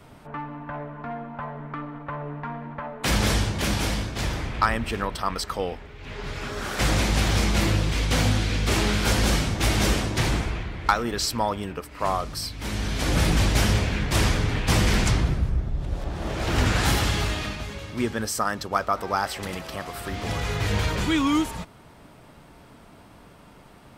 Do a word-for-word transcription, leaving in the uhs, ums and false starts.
I am General Thomas Cole. I lead a small unit of Progs. We have been assigned to wipe out the last remaining camp of Freeborn. If we lose,